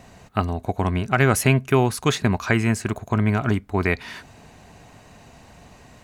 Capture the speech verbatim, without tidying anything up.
あの試み、あるいは戦況を少しでも改善する試みがある一方で、